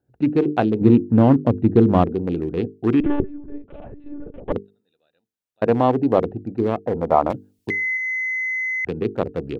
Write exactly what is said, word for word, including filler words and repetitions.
Optical അല്ലെങ്കിൽ non optical മാർഗങ്ങളിലൂടെ ഒരു രൂപയുടെ കാഴ്ചയുടെ പ്രവർത്തന നിലവാരം പരമാവധി വർദ്ധിപ്പിക്കുക എന്നതാണ് ന്റെ കർത്തവ്യം.